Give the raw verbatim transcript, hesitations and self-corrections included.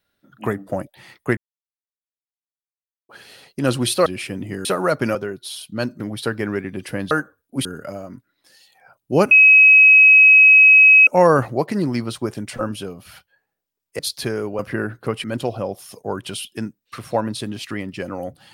Great point. Great. You know, as we start position here, start wrapping other, it's meant when we start getting ready to transition. We um, what or what can you leave us with in terms of it's to up here, coach, mental health or just in performance industry in general?